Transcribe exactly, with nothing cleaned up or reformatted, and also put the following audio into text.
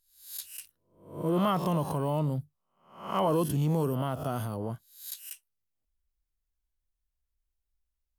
Oroma atọ nọkọrọ ọnụ, a wara otu n'ime oroma atọ ahụ awa.